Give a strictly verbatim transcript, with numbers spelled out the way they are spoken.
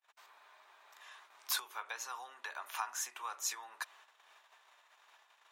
Zur Verbesserung der Empfangssituation